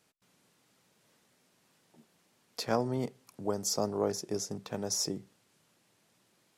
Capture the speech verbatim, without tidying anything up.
Tell me when sunrise is in Tennessee